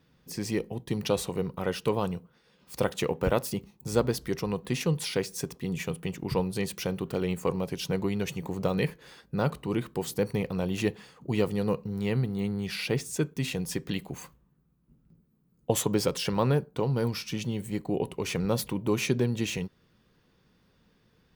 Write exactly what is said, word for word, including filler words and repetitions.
decyzję o tymczasowym aresztowaniu. W trakcie operacji zabezpieczono tysiąc sześćset pięćdziesiąt pięć urządzeń sprzętu teleinformatycznego i nośników danych, na których po wstępnej analizie ujawniono nie mniej niż sześćset tysięcy plików. Osoby zatrzymane to mężczyźni w wieku od osiemnastu do siedemdziesięciu.